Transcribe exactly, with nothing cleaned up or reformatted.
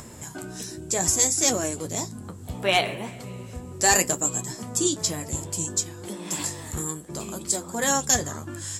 じゃあ先生は英語で Better 誰がバカだ Teacher だよ Teacher うんとじゃあこれわかるだろ